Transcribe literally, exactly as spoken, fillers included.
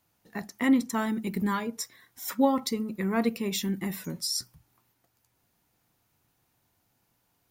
at any time ignite, thwarting eradication efforts.